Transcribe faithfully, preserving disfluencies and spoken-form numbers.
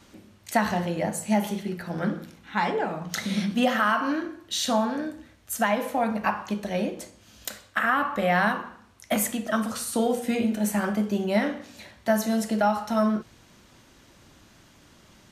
Zacharias, herzlich willkommen. Hallo. Wir haben schon zwei Folgen abgedreht, aber es gibt einfach so viele interessante Dinge, dass wir uns gedacht haben,